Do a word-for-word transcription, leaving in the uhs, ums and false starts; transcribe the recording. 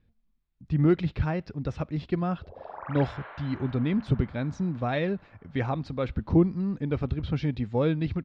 die Möglichkeit, und das habe ich gemacht, noch die Unternehmen zu begrenzen, weil wir haben zum Beispiel Kunden in der Vertriebsmaschine, die wollen nicht mit